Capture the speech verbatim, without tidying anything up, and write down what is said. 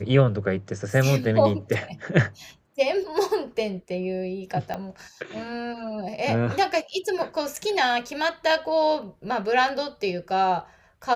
イオンとか行ってさ、専門店見に行って。専門店っていう言い方も。うーん。え、うん。なんかいつもこう好きな決まったこう、まあブランドっていうか、買